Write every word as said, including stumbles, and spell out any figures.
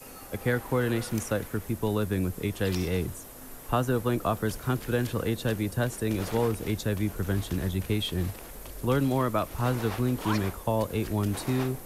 a care coordination site for people living with H I V AIDS. Positive Link offers confidential H I V testing as well as H I V prevention education. To learn more about Positive Link, you may call eight one two,